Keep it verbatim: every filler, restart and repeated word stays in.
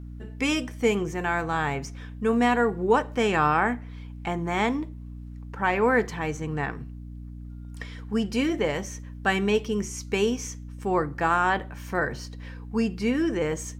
the big things in our lives, no matter what they are, and then prioritizing them. We do this by making space for God first. We do this